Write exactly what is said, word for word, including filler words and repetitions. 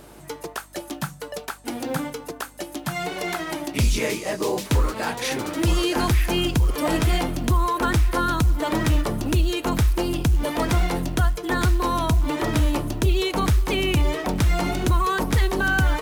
دی جی ابو پروداکشن. میگفتی توی که با من هم تمومی، میگفتی به خودم قتلمو میدونی، میگفتی واسه من